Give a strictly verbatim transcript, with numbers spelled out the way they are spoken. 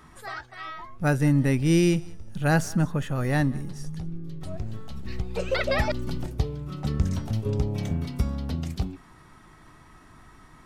و زندگی رسم خوشایندی است.